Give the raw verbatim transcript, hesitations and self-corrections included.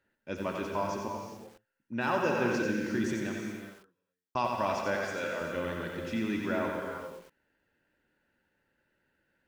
as much as possible. Now that there's an increasing number of top prospects that are going like the G League route,